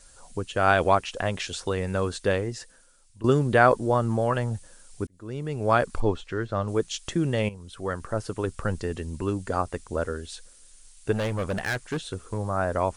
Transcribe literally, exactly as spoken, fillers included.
which I watched anxiously in those days, bloomed out one morning with gleaming white posters on which two names were impressively printed in blue Gothic letters, the name of an actress of whom I had often